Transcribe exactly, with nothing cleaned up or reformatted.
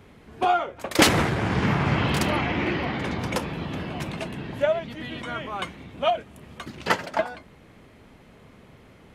Fire! seven, two, three. Load it.